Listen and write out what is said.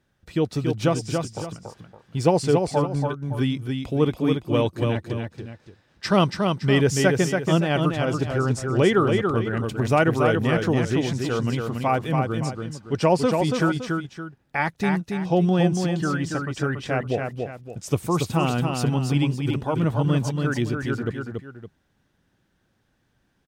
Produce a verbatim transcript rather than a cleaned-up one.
appeal to appeal the Justice, Justice Department. Department. He's also, He's also pardoned, pardoned the, the politically, politically well-connected. well-connected. Trump, Trump made a second, made a second unadvertised, unadvertised appearance later, later in the program to preside over a naturalization ceremony for five immigrants, immigrants which also, which also featured, featured acting, acting Homeland, Homeland Security, Security Secretary, Secretary Chad Wolf. Wolf. It's the first, it's the first time, time someone leading the Department of Homeland Security has appeared at a